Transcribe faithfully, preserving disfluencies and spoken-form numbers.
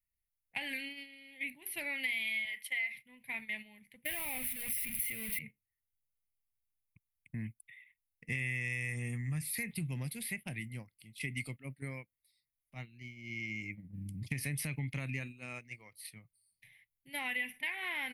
Allora, il gusto non è, cioè, non cambia molto, però sono sfiziosi. Mm. Eh, ma senti un po', ma tu sai fare i gnocchi? Cioè, dico proprio farli, mm, cioè, senza comprarli al negozio. No, in realtà